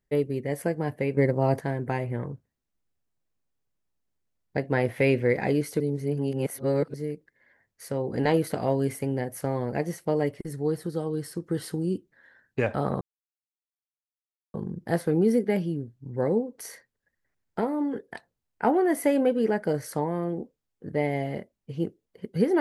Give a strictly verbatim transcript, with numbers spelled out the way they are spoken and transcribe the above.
Baby, that's like my favorite of all time by him. Like my favorite. I used to be singing in slow music. So, and I used to always sing that song. I just felt like his voice was always super sweet. Yeah. Um, as for music that he wrote, um, I want to say maybe like a song that he his